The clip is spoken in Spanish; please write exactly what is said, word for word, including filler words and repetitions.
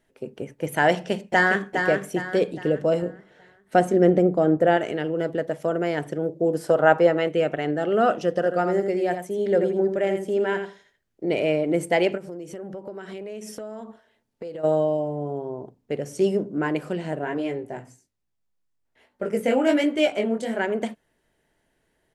que, que, que sabes que está, está, que existe está, y que lo podés fácilmente encontrar en alguna plataforma y hacer un curso rápidamente y aprenderlo, yo te recomiendo que digas, sí, lo vi muy por encima, eh, necesitaría profundizar un poco más en eso, pero, pero sí manejo las herramientas. Porque seguramente hay muchas herramientas